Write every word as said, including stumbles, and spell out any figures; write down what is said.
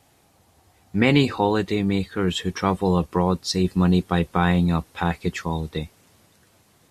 Many holidaymakers who travel abroad save money by buying a package holiday.